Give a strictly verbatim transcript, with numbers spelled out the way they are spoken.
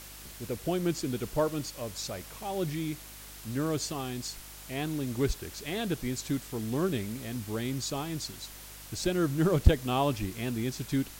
with appointments in the departments of psychology, neuroscience, and linguistics, and at the Institute for Learning and Brain Sciences, the Center of Neurotechnology, and the Institute